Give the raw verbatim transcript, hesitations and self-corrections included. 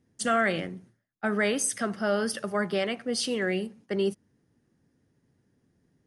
Cenarian, a race composed of organic machinery beneath